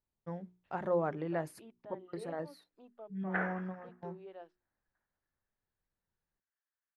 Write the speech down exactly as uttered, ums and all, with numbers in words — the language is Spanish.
¿no? A robarle O sea, las y tan cosas. lejos mi papá No, no, que no. tuvieras.